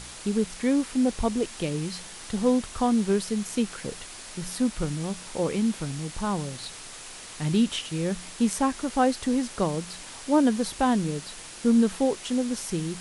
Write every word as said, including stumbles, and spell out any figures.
he withdrew from the public gaze to hold converse in secret with supernal or infernal powers, and each year he sacrificed to his gods one of the Spaniards whom the fortune of the sea